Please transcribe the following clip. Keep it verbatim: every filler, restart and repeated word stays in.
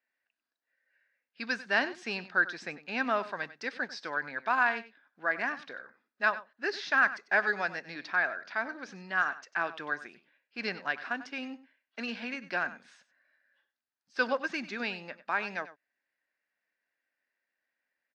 He was then seen purchasing ammo from a different store nearby right after. Now, this shocked everyone that knew Tyler. Tyler was not outdoorsy. He didn't like hunting, and he hated guns. So what was he doing buying a